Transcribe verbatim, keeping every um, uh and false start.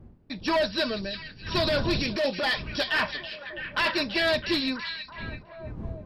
George Zimmerman so that we can go back to Africa. I can guarantee you